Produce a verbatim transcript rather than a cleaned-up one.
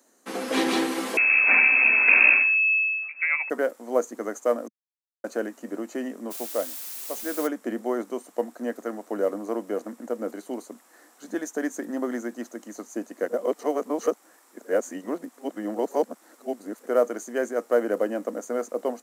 Власти Казахстана в начале киберучений в Нур-Султане. Последовали перебои с доступом к некоторым популярным зарубежным интернет-ресурсам. Жители столицы не могли зайти в такие соцсети, как операторы связи отправили абонентам смс о том, что